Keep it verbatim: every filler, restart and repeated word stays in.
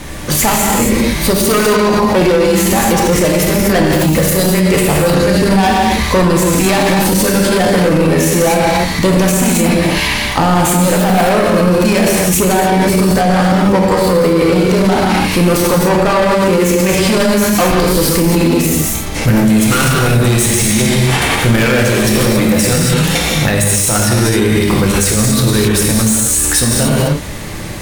Sastre, sociólogo, periodista, especialista en planificación del desarrollo regional, con maestría en sociología de la Universidad de Brasilia. Ah, señora Ganador, buenos días. Quisiera que nos contara un poco sobre el tema que nos convoca hoy, que es regiones autosostenibles. Bueno, mis más buenas Cecilia. Primero, agradecerles por la invitación a este espacio de conversación sobre los temas que son tan